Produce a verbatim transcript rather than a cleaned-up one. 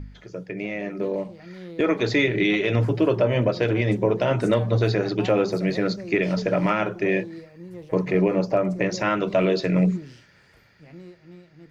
que está teniendo. Yo creo que sí, y en un futuro también va a ser bien importante, ¿no? No sé si has escuchado de estas misiones que quieren hacer a Marte, porque, bueno, están pensando tal vez en un